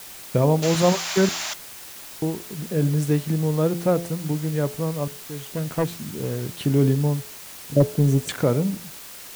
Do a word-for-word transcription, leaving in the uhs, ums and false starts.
Tamam, o zaman şöyle, bu elinizdeki limonları tartın. Bugün yapılan alışverişten kaç e, kilo limon yaptığınızı çıkarın.